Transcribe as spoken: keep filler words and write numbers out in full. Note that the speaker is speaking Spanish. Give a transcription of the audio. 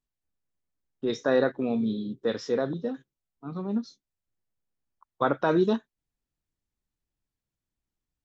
que esta era como mi tercera vida, más o menos, cuarta vida.